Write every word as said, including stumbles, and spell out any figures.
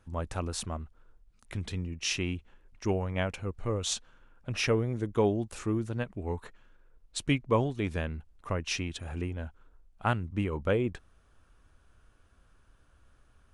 my talisman," continued she, drawing out her purse, and showing the gold through the network. "Speak boldly, then," cried she to Helena, "and be obeyed."